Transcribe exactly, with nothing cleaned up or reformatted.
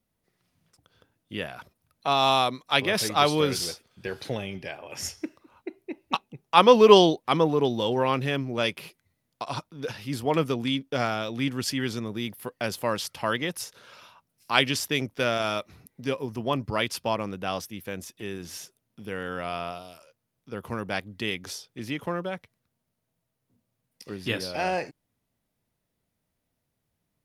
Yeah. Um, I well, guess I was. With, they're playing Dallas. I, I'm a little. I'm a little lower on him. Like, uh, he's one of the lead uh, lead receivers in the league for as far as targets. I just think the the the one bright spot on the Dallas defense is their uh, their cornerback Diggs. Is he a cornerback? Or is yes. He, uh... Uh,